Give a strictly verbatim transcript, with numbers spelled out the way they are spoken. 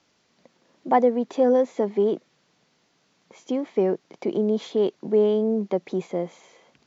but the retailers surveyed still failed to initiate weighing the pieces